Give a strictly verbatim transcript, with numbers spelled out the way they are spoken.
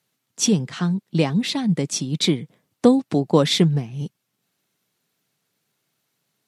健康、良善的极致都不过是美。